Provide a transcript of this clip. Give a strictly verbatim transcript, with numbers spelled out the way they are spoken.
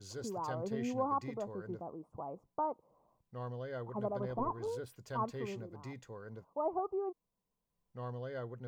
resist the temptation of a detour into at least twice, but normally I wouldn't have been able to resist the temptation of a detour into well I hope you normally I wouldn't have